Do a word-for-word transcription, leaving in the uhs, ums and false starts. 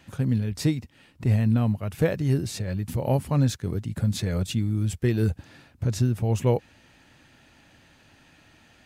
kriminalitet. Det handler om retfærdighed, særligt for ofrene, skriver de konservative i udspillet. Partiet foreslår